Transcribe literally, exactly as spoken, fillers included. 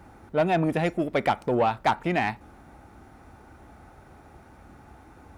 แล้วไงมึงจะให้กูไปกักตัวกักที่ไหน